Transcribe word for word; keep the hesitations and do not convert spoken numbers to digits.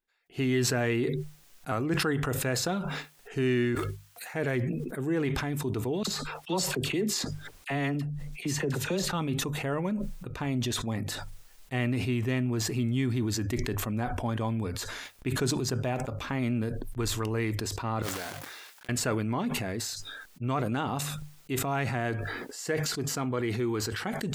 He is a, a literary professor who had a, a really painful divorce, lost the kids, and he said the first time he took heroin, the pain just went. And he then was, he knew he was addicted from that point onwards because it was about the pain that was relieved as part of that. And so in my case, not enough. If I had sex with somebody who was attracted